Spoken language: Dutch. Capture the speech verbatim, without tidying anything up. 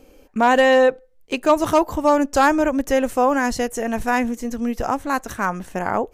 Maar uh, ik kan toch ook gewoon een timer op mijn telefoon aanzetten en na vijfentwintig minuten af laten gaan, mevrouw?